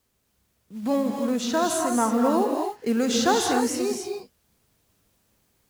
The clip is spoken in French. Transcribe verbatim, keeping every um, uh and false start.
Bon, le chat, c'est Marlowe, et le chat, c'est aussi